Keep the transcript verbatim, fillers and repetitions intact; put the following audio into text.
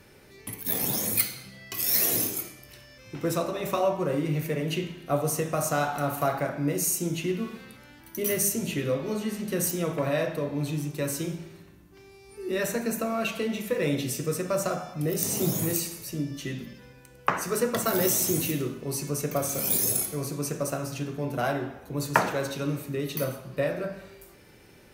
O pessoal também fala por aí referente a você passar a faca nesse sentido e nesse sentido. Alguns dizem que assim é o correto, alguns dizem que assim. E essa questão eu acho que é indiferente. Se você passar nesse, nesse sentido, se você passar nesse sentido, ou se você passar, ou se você passar no sentido contrário, como se você estivesse tirando um filete da pedra,